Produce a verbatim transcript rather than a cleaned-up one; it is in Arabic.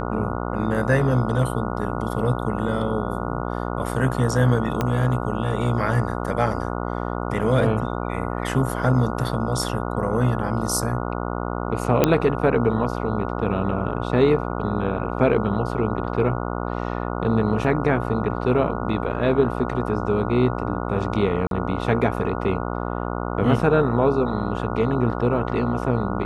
كنا دايما بناخد البطولات كلها، وأفريقيا زي ما بيقولوا يعني كلها إيه معانا تبعنا. دلوقتي ايوه. شوف حال منتخب مصر الكروي اللي عامل إزاي. بس هقول لك ايه الفرق بين مصر وانجلترا. انا شايف ان الفرق بين مصر وانجلترا ان المشجع في انجلترا بيبقى قابل فكرة ازدواجية التشجيع، يعني بيشجع فرقتين. مم. فمثلا معظم مشجعين انجلترا هتلاقيهم مثلا